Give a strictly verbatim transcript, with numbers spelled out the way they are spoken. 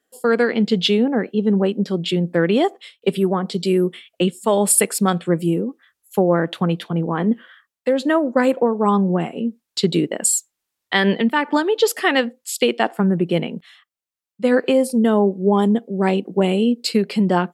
further into June, or even wait until June thirtieth if you want to do a full six-month review for twenty twenty-one. There's no right or wrong way to do this. And in fact, let me just kind of state that from the beginning. There is no one right way to conduct